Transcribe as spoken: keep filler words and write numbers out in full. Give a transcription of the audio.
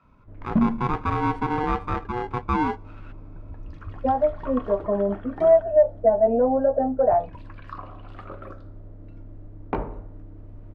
Se ha descrito como un tipo de epilepsia del lóbulo temporal.